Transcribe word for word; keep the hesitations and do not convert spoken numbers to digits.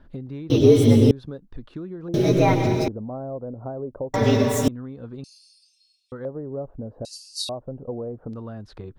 Indeed, it is an amusement peculiarly adapted to the mild and highly cultivated scenery of England, where every roughness has softened away from the landscape.